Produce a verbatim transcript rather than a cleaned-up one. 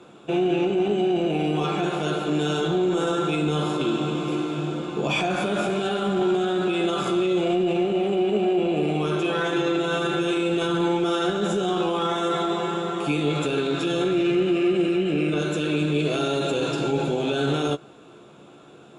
وحففناهما بنخل وحففناهما بنخل وجعلنا بينهما زرعا كلتا الجنتين آتت أكلها